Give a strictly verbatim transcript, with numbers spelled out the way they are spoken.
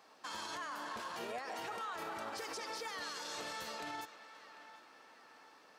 Yeah, come on, cha-cha-cha.